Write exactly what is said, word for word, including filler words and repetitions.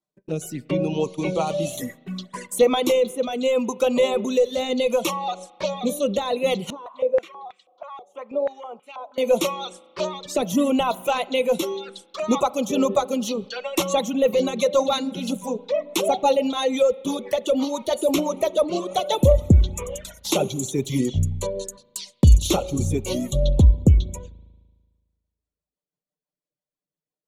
That's if you no more tune pa busy. Say my name, say my name, Buccaneer, bullet land, nigga. Me so dial red hot, nigga. Like no one top, nigga. Chaque jour n'a fight, nigga. Nous pas contre nous pas contre jou. Chaque jour levé dans ghetto one toujours fou. Ça parle de mal yo tout, tête yo mou, tête yo mou, tête yo mou, tête yo mou. Chaque jour c'est trip. Chaque jour c'est trip.